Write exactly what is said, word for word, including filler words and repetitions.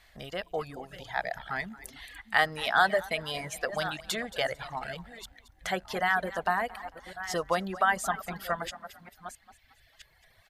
need it, or you already have it at home. And the other thing is that when you do get it home, take it out of the bag. So when you buy something from a